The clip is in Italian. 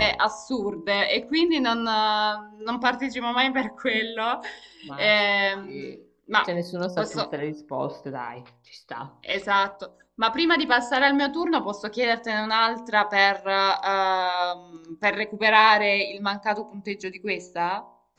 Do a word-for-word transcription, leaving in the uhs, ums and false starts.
assurde e quindi non, non partecipo mai per quello. Ma, ehm, sì. ma cioè, nessuno sa posso... tutte le risposte, dai, ci sta. Esatto. Ma prima di passare al mio turno posso chiedertene un'altra per, uh, per recuperare il mancato punteggio di questa?